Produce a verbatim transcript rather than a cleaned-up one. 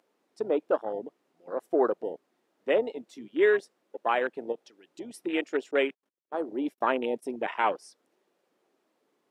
to make the home more affordable. Then, in two years, the buyer can look to reduce the interest rate by refinancing the house.